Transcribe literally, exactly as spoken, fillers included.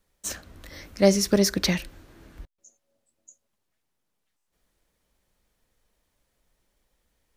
Gracias por escuchar.